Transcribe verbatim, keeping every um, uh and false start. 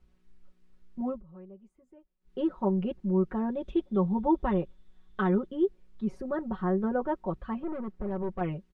মোৰ ভয় লাগিছে যে এই সংগীত মোৰ কাৰণে ঠিক নহ'বও পাৰে আৰু ই কিছুমান ভাল নলগা কথাহে মনত পেলাব পাৰে।